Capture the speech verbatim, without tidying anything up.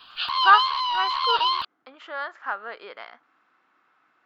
Because my school in- insurance cover it eh.